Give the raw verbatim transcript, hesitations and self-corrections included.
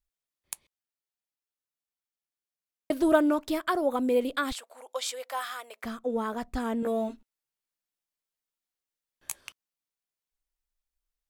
Gĩthurano kĩa arũgamĩrĩri a cukuru ũcio gĩkahanĩka wa gatano.